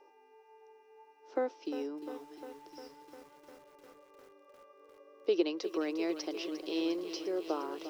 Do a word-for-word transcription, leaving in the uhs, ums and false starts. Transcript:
for a few moments. Beginning to bring your attention into your body.